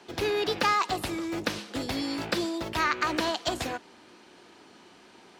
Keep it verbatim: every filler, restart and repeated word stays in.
繰り返すリインカーネーション。